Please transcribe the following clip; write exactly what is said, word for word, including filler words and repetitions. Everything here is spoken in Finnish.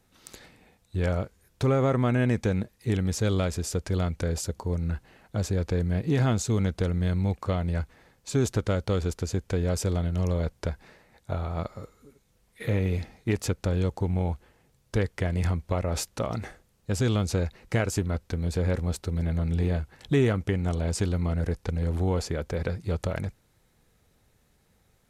Ja tulee varmaan eniten ilmi sellaisissa tilanteissa, kun asiat ei mene ihan suunnitelmien mukaan ja syystä tai toisesta sitten jää sellainen olo, että ää, ei itse tai joku muu teekään ihan parastaan. Ja silloin se kärsimättömyys ja hermostuminen on liian, liian pinnalla ja sille mä oon yrittänyt jo vuosia tehdä jotain.